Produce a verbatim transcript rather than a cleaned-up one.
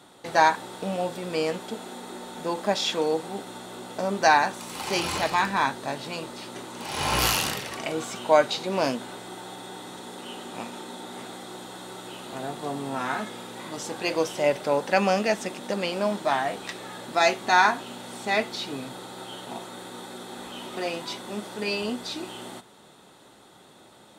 dar um movimento do cachorro andar sem se amarrar, tá, gente? É esse corte de manga. Ó. Agora vamos lá. Você pregou certo a outra manga, essa aqui também não vai. Vai tá certinho. Ó. Frente com frente.